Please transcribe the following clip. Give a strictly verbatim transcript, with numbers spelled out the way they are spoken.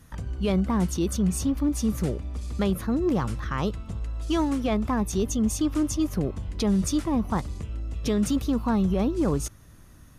远大洁净新风机组每层两台，用远大洁净新风机组整机代换，整机替换原有